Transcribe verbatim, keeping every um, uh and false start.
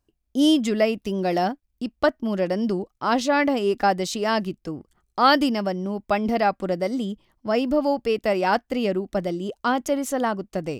ಈ ಜುಲೈ ತಿಂಗಳ ಇಪ್ಪತ್ತ್ಮೂರರಂದು ಆಷಾಢ ಏಕಾದಶಿ ಆಗಿತ್ತು, ಆ ದಿನವನ್ನು ಪಂಢರಾಪುರದಲ್ಲಿ ವೈಭವೋಪೇತ ಯಾತ್ರೆಯ ರೂಪದಲ್ಲಿ ಆಚರಿಸಲಾಗುತ್ತದೆ.